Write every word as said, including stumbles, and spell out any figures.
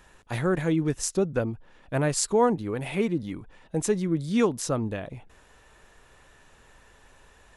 I heard how you withstood them, and I scorned you and hated you, and said you would yield some day.